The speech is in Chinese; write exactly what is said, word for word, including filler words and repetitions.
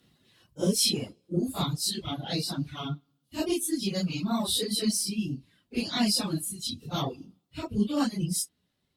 而且无法自拔地爱上她。她被自己的美貌深深吸引，并爱上了自己的倒影。她不断地凝视